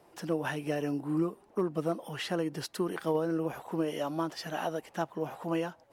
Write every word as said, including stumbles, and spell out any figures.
tana waxay gaareen guulo dhul badan oo shalay dastuur iyo qawaaniin lagu xukumay ee maanta shariicada kitaabka lagu xukumaya